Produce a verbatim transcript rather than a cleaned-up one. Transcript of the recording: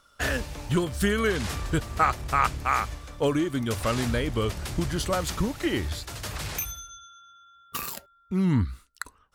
You're villain. Or even your friendly neighbor who just loves cookies. Mmm.